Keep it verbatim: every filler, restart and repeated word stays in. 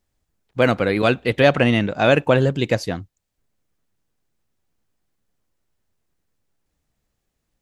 Bueno, pero igual estoy aprendiendo. A ver, ¿cuál es la explicación?